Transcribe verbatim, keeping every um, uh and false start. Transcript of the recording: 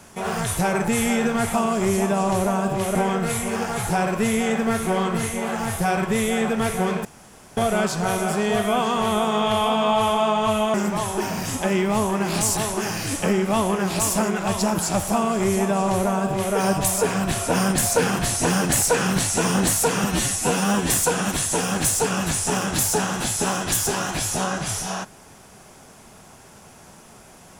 تردید مکانی دارد کن، تردید مکن، تردید مکن، بارش هم زیبا. ایوان حسن، ایوان حسن عجب صفایی دارد. حسن حسن حسن حسن حسن حسن حسن